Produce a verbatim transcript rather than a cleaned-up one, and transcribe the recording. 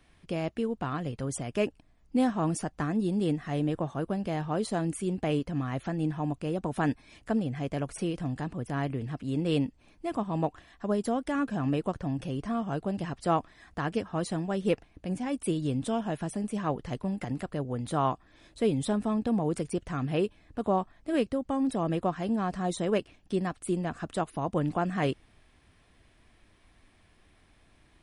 嘅標靶嚟到射擊。呢一項實彈演練係美國海軍嘅海上戰備同埋訓練項目嘅一部分，今年係第六次同柬埔寨聯合演練。呢一個項目係為咗加強美國同其他海軍嘅合作，打擊海上威脅，並且喺自然災害發生之後提供緊急嘅援助。雖然雙方都冇直接談起，不過呢個亦都幫助美國喺亞太水域建立戰略合作夥伴關係。